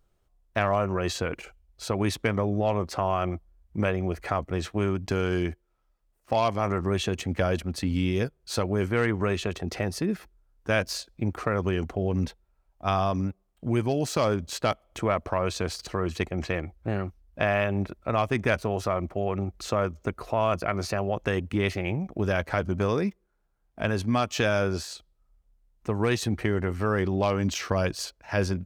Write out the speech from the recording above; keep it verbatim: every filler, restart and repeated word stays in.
our own research. So we spend a lot of time meeting with companies. We would do five hundred research engagements a year. So we're very research intensive. That's incredibly important. Um, we've also stuck to our process through thick and thin. Yeah. And and I think that's also important, so the clients understand what they're getting with our capability. And as much as the recent period of very low interest rates has